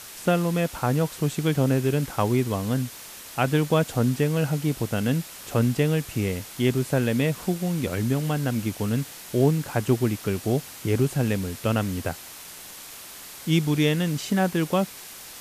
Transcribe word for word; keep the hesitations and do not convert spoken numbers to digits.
압살롬의 반역 소식을 전해들은 다윗 왕은 아들과 전쟁을 하기보다는 전쟁을 피해 예루살렘에 후궁 열 명만 남기고는 온 가족을 이끌고 예루살렘을 떠납니다. 이 무리에는 신하들과